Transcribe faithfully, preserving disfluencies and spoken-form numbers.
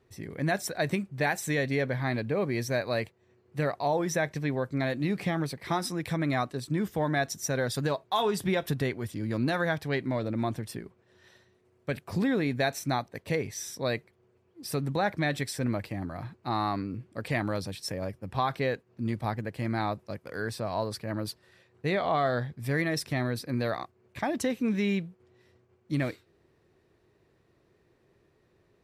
you. And that's, I think that's the idea behind Adobe, is that like they're always actively working on it. New cameras are constantly coming out. There's new formats, et cetera. So they'll always be up to date with you. You'll never have to wait more than a month or two. But clearly that's not the case. Like, so the Blackmagic Cinema camera, um, or cameras, I should say, like the Pocket, the new Pocket that came out, like the Ursa, all those cameras, they are very nice cameras, and they're kind of taking the, you know,